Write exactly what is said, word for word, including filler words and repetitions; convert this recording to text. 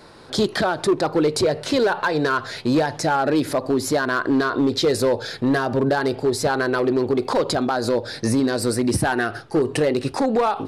Kika tutakuletea kila aina ya taarifa kuhusiana na michezo na burudani, kuhusiana na ulimwenguni kote ambazo zinazozidi sana kutrend. Kikubwa